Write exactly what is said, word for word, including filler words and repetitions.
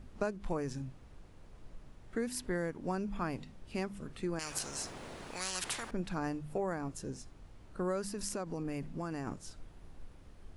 Bug poison. Proof spirit, one pint. Camphor, two ounces. Oil of turpentine, four ounces. Corrosive sublimate, one ounce.